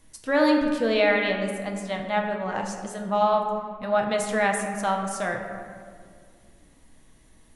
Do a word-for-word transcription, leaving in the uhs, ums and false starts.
Thrilling peculiarity in this incident, nevertheless, is involved in what Mister S himself asserts.